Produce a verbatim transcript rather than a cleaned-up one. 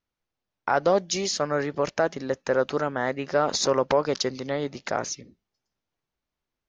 Ad oggi sono riportati in letteratura medica solo poche centinaia di casi.